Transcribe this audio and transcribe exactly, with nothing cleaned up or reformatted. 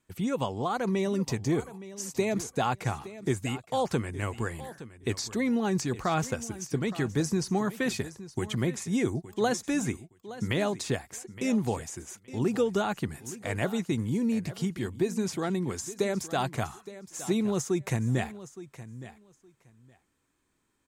If you have a lot of mailing to do, Stamps dot com is the ultimate no-brainer. It streamlines your processes to make your business more efficient, which makes you less busy. Mail checks, invoices, legal documents, and everything you need to keep your business running with Stamps dot com. Seamlessly connect.